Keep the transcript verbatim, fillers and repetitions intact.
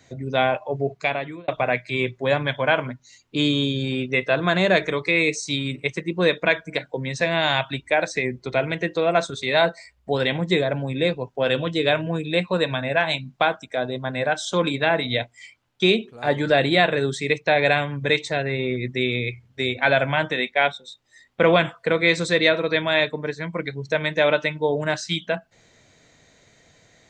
ayudar o buscar ayuda para que puedan mejorarme. Y de tal manera, creo que si este tipo de prácticas comienzan a aplicarse totalmente en toda la sociedad, podremos llegar muy lejos, podremos llegar muy lejos de manera empática, de manera solidaria, que Claro. ayudaría a reducir esta gran brecha de, de, de alarmante de casos. Pero bueno, creo que eso sería otro tema de conversación porque justamente ahora tengo una cita